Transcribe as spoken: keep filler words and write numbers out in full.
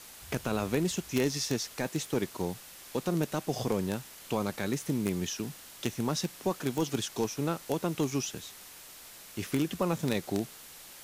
Καταλαβαίνεις ότι έζησες κάτι ιστορικό όταν μετά από χρόνια το ανακαλείς στη μνήμη σου και θυμάσαι πού ακριβώς βρισκόσουνα όταν το ζούσες. Οι φίλοι του Παναθηναϊκού